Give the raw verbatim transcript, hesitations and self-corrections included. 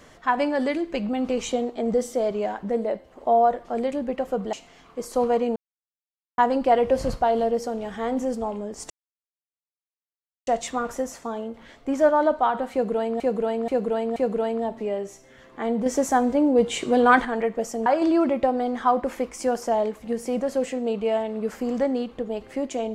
Having a little pigmentation in this area, the lip, or a little bit of a blush is so very normal. Having keratosis pilaris on your hands is normal. Stretch marks is fine. These are all a part of your growing up, your growing up, your growing up, your growing up years. And this is something which will not one hundred percent. While you determine how to fix yourself, you see the social media and you feel the need to make few changes.